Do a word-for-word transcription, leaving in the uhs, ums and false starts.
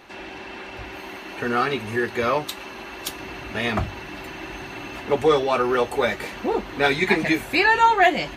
Turn it on, you can hear it go. Bam. It'll boil water real quick. Woo. Now you can, I can do feel it already.